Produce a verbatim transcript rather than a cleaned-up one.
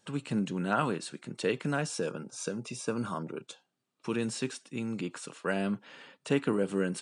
What we can do now is we can take an i seven seventy-seven hundred, put in sixteen gigs of RAM, take a reference